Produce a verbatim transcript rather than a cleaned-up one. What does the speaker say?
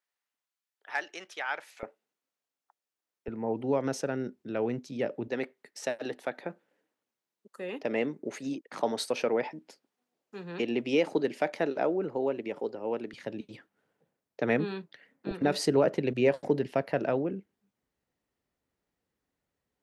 هل انت عارفة الموضوع مثلا لو انت قدامك سلة فاكهة اوكي. تمام وفي خمستاشر واحد، مهم. اللي بياخد الفاكهة الأول هو اللي بياخدها، هو اللي بيخليها. تمام مم. وفي مم. نفس الوقت اللي بياخد الفاكهة الأول